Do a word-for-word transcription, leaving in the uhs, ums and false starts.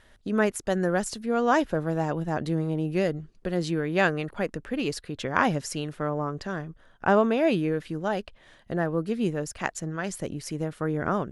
You might spend the rest of your life over that without doing any good, but as you are young and quite the prettiest creature I have seen for a long time, I will marry you if you like, and I will give you those cats and mice that you see there for your own.